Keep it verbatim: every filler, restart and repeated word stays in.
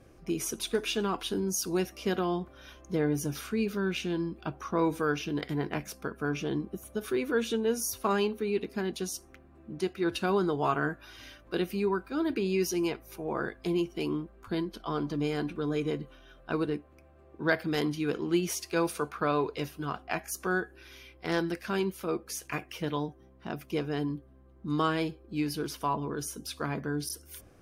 the subscription options with Kittl. There is a free version, a pro version, and an expert version. It's, the free version is fine for you to kind of just dip your toe in the water. But if you were going to be using it for anything print on demand related, I would recommend you at least go for pro, if not expert. And the kind folks at Kittl have given my users, followers, subscribers